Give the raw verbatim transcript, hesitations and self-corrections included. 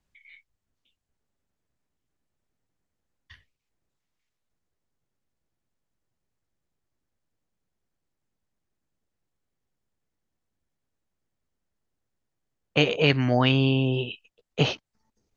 Es, es muy, es,